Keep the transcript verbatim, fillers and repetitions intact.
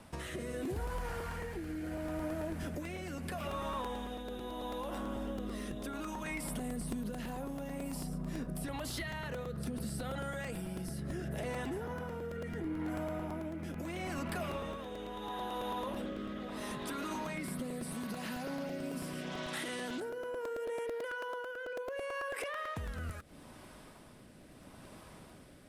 And on we'll go, through the wastelands, through the highways, till my shadow turns to sun rays. And on and on we'll go, through the wastelands, through the highways. And on and on we'll go.